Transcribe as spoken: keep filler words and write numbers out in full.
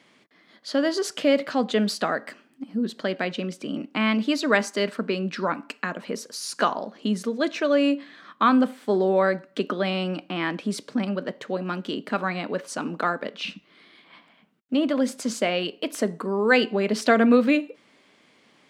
So there's this kid called Jim Stark, who's played by James Dean, and he's arrested for being drunk out of his skull. He's literally on the floor giggling, and he's playing with a toy monkey, covering it with some garbage. Needless to say, it's a great way to start a movie.